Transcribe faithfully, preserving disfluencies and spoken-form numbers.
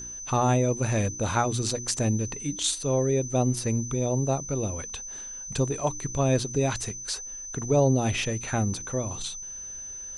High overhead the houses extended, each story advancing beyond that below it, until the occupiers of the attics could well nigh shake hands across.